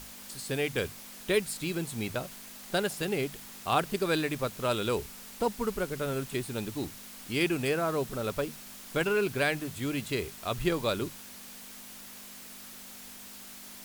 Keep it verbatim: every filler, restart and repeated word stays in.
senator Ted Stevens మీద తన senate ఆర్థిక వెల్లడి పత్రాలలో తప్పుడు ప్రకటనలు చేసినందుకు ఏడు నేరారోపణలపై ఫెడరల్ గ్రాండ్ జ్యూరీచే అభియోగాలు